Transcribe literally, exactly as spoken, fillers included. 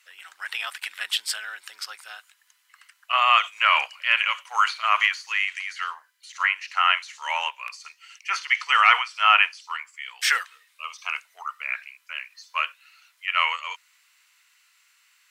you know, renting out the convention center and things like that? Uh, no. And, of course, obviously, these are strange times for all of us. And just to be clear, I was not in Springfield. Sure. I was kind of quarterbacking things. But, you know,